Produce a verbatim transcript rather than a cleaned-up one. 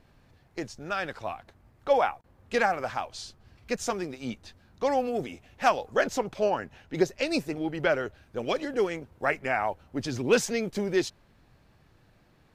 It's nine o'clock. Go out. Get out of the house. Get something to eat. Go to a movie. Hell, rent some porn, because anything will be better than what you're doing right now, which is listening to this